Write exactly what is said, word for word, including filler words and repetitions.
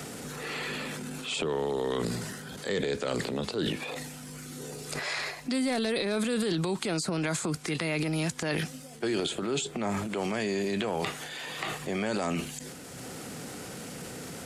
så är det ett alternativ. Det gäller Övre Vilbokens hundrasjuttio lägenheter. Hyresförlusterna, de är idag emellan